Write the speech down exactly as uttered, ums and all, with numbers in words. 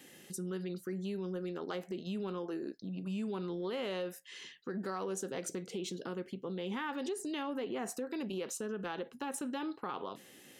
and living for you and living the life that you want to lose, you want to live, regardless of expectations other people may have. And just know that, yes, they're going to be upset about it, but that's a them problem.